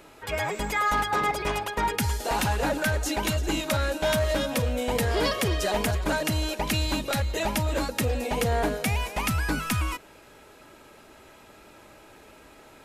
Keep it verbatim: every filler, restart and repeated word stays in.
तारा नाच के दीवाना है मुनिया, जनतानी की बाटे पूरा दुनिया।